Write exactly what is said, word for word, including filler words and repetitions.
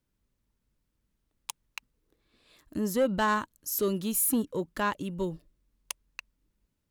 Nzue ba songgisi oka ibo.